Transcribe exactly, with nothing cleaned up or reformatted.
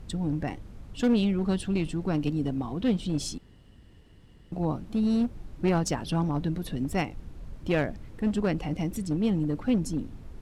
中文版，说明如何处理主管给你的矛盾讯息。过第一，不要假装矛盾不存在；第二，跟主管谈谈自己面临的困境；